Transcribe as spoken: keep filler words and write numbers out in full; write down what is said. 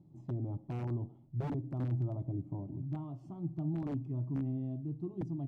insieme a Paolo direttamente dalla California. Da Santa Monica, come ha detto lui, insomma